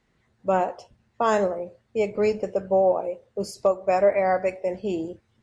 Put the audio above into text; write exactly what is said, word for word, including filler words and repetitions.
But, finally, he agreed that the boy, who spoke better Arabic than he,